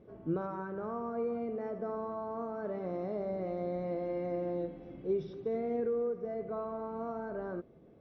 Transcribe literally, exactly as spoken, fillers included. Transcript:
معنای نداره عشق روزگارم